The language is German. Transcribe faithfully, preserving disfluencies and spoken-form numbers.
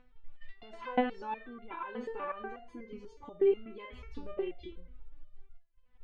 Deshalb sollten wir alles daran setzen, dieses Problem jetzt zu bewältigen.